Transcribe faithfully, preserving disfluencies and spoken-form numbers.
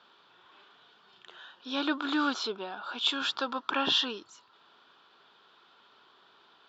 я люблю тебя хочу чтобы прожить